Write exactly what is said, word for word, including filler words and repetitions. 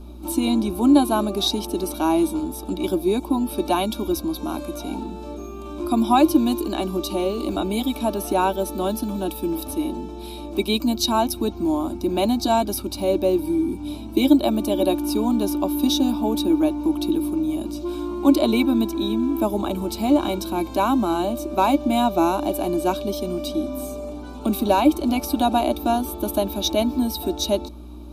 erzählen die wundersame Geschichte des Reisens und ihre Wirkung für dein Tourismusmarketing. Komm heute mit in ein Hotel im Amerika des Jahres neunzehnhundertfünfzehn. Begegne Charles Whitmore, dem Manager des Hotel Bellevue, während er mit der Redaktion des Official Hotel Red Book telefoniert, und erlebe mit ihm, warum ein Hoteleintrag damals weit mehr war als eine sachliche Notiz. Und vielleicht entdeckst du dabei etwas, das dein Verständnis für Chat